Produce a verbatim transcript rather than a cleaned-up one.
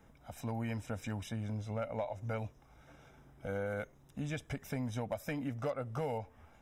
I flew with him for a few seasons, learnt a lot off Bill. Uh, you just pick things up. I think you've got to go